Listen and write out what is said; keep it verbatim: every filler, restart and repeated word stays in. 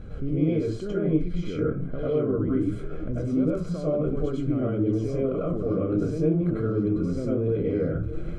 He made a stirring picture, however brief, as he left the solid porch behind him and sailed upward on an ascending curve into the sunlit air.